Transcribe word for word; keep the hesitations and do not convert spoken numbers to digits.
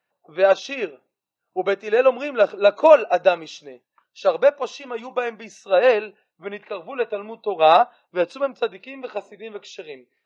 ועשיר, ובית הלל אומרים לכל אדם משנה, שהרבה פושעים היו בהם בישראל ונתקרבו לתלמוד תורה ויצאו מהם צדיקים וחסידים וכשרים.